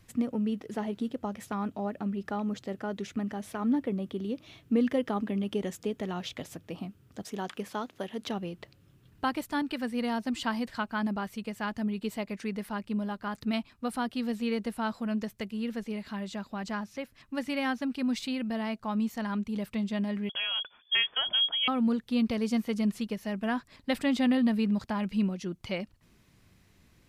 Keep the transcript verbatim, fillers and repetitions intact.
ने उम्मीद जाहिर की कि पाकिस्तान और अमेरिका मुश्तरका दुश्मन का सामना करने के लिए मिलकर काम करने के रास्ते तलाश कर सकते हैं। तफसीलात के साथ फरहद जावेद। पाकिस्तान के वज़ीर आज़म शाहिद खाकान अब्बासी के साथ अमरीकी सेक्रेटरी दिफा की मुलाकात में वफाकी वज़ीर दिफा खुर्रम दस्तगीर, वज़ीर खारिजा ख्वाजा आसिफ, वज़ीर आज़म के मुशीर बराए कौमी सलामती लेफ्टिनेंट जनरल और मुल्क की इंटेलिजेंस एजेंसी के सरबराह लेफ्टिनेंट जनरल नवीद मुख्तार भी मौजूद थे।